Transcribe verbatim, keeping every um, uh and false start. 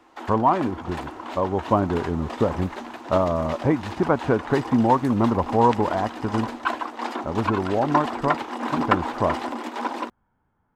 Her line is busy. Uh, we'll find her in a second. Uh, hey, did you see about uh, Tracy Morgan? Remember the horrible accident? Uh, was it a Walmart truck? Some kind of truck.